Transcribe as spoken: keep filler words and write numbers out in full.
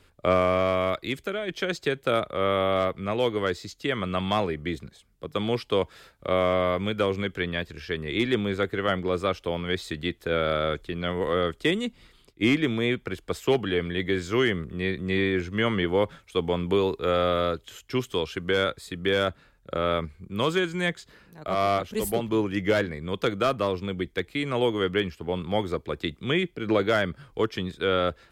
И вторая часть – это налоговая система на малый бизнес. Потому что э, мы должны принять решение. Или мы закрываем глаза, что он весь сидит э, в, тени, э, в тени, или мы приспособляем, легализуем, не, не жмем его, чтобы он был, э, чувствовал себя, себя э, нозиedznieks, да, э, чтобы он был легальный. Но тогда должны быть такие налоговые бремя, чтобы он мог заплатить. Мы предлагаем очень э,